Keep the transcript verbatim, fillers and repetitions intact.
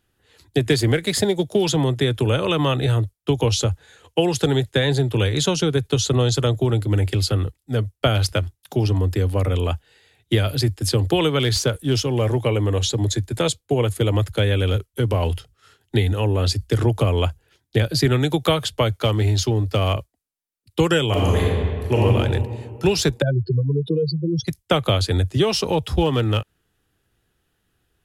Että esimerkiksi niin kuin Kuusamon tie tulee olemaan ihan tukossa. Oulusta nimittäin ensin tulee iso syöte tuossa noin sata kuusikymmentä kilsan päästä Kuusamon tien varrella. Ja sitten se on puolivälissä, jos ollaan Rukalle menossa, mutta sitten taas puolet vielä matkaa jäljellä about, niin ollaan sitten Rukalla. Ja siinä on niin kuin kaksi paikkaa, mihin suuntaa todella moni lomalainen. Plus, että älyttömän moni tulee sieltä myöskin takaisin. Että jos oot huomenna